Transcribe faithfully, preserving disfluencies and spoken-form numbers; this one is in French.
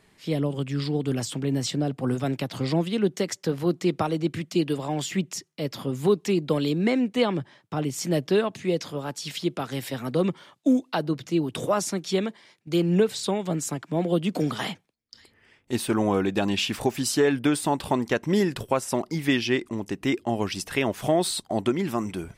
Inscrit à l'ordre du jour de l'Assemblée nationale pour le vingt-quatre janvier, le texte voté par les députés devra ensuite être voté dans les mêmes termes par les sénateurs, puis être ratifié par référendum ou adopté au trois cinquièmes des neuf cent vingt-cinq membres du Congrès. Et selon les derniers chiffres officiels, deux cent trente-quatre mille trois cents I V G ont été enregistrés en France en deux mille vingt-deux.